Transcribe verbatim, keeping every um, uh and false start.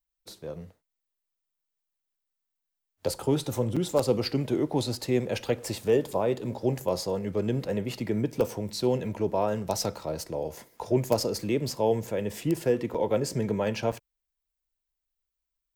werden. Das größte von Süßwasser bestimmte Ökosystem erstreckt sich weltweit im Grundwasser und übernimmt eine wichtige Mittlerfunktion im globalen Wasserkreislauf. Grundwasser ist Lebensraum für eine vielfältige Organismengemeinschaft,